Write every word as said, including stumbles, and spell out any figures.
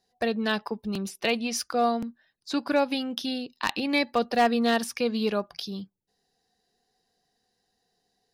pred nákupným strediskom, cukrovinky a iné potravinárske výrobky.